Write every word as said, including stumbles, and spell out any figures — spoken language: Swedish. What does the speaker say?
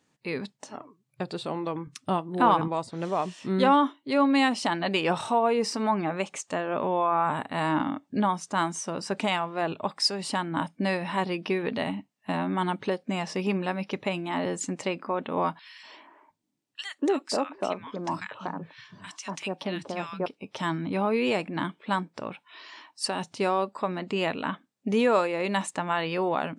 ut. Ja, eftersom de, ja, våren ja. var som det var. Mm. Ja, jo, men jag känner det. Jag har ju så många växter och eh, någonstans så, så kan jag väl också känna att nu, herregud, eh, man har plöjt ner så himla mycket pengar i sin trädgård och lite också, också av klimatskäl. Att jag, att jag tänker att jag, att jag kan, jag har ju egna plantor så att jag kommer dela. Det gör jag ju nästan varje år.